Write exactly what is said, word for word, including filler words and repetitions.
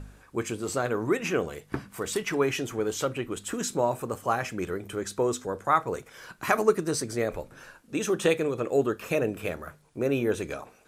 which was designed originally for situations where the subject was too small for the flash metering to expose for properly. Have a look at this example. These were taken with an older Canon camera many years ago.